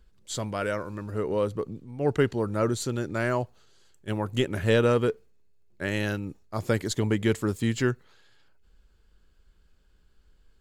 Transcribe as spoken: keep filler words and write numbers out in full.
somebody, I don't remember who it was, but more people are noticing it now, and we're getting ahead of it, and I think it's going to be good for the future.